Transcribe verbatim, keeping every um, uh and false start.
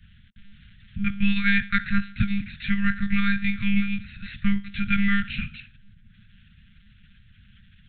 The boy, accustomed to recognizing omens, spoke to the merchant.